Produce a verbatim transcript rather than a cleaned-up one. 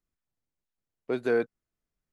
Pues debe,